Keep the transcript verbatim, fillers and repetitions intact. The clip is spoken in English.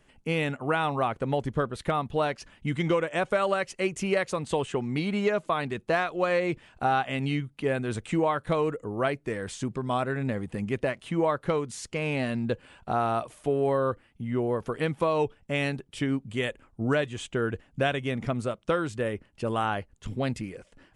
in Round Rock, the multipurpose complex. You can go to F L X A T X on social media, find it that way, uh, and you can. There's a Q R code right there, super modern and everything. Get that Q R code scanned uh, for your for info and to get registered. That again comes up Thursday, July twentieth.